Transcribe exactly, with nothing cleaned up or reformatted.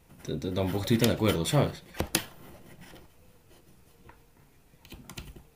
Tampoco estoy tan de acuerdo, ¿sabes?